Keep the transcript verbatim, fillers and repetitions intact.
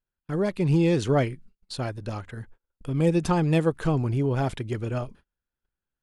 I reckon he is right, sighed the doctor, but may the time never come when he will have to give it up.